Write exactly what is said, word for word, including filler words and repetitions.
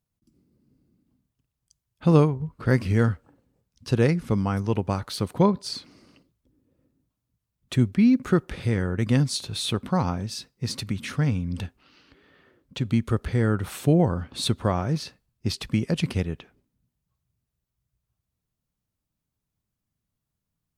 Hello, Craig here. Today from my little box of quotes. To be prepared against surprise is to be trained. To be prepared for surprise is to be educated.